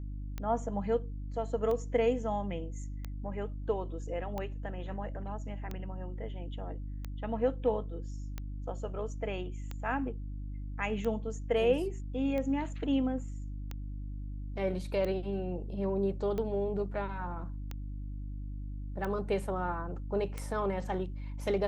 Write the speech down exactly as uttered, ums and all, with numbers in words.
Nossa, morreu, só sobrou os três homens. Morreu todos, eram oito também. Já morreu, nossa, minha família morreu muita gente, olha. Já morreu todos, só sobrou os três, sabe? Aí junto os três Isso. e as minhas primas. É, eles querem reunir todo mundo para para manter essa conexão, né? Essa, essa ligação